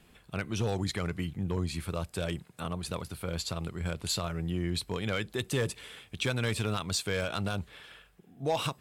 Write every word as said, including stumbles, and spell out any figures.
And it was always going to be noisy for that day. And obviously that was the first time that we heard the siren used. But, you know, it, it did. It generated an atmosphere. And then what happened?